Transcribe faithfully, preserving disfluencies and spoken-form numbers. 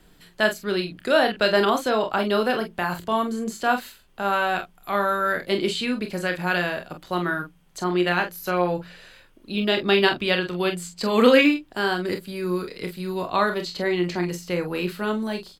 that's really good. But then also I know that like bath bombs and stuff uh, are an issue because I've had a, a plumber tell me that. So you n- might not be out of the woods totally um, if you if you are a vegetarian and trying to stay away from like